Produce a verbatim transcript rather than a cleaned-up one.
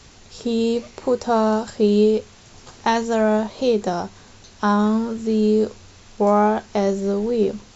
He put his other hand on the wall as well.